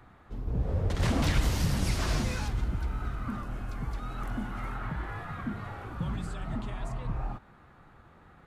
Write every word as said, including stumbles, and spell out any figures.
Want me to sign your casket?